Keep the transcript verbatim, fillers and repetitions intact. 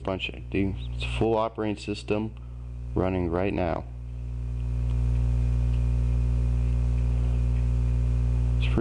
bunch of it's a full operating system running right now.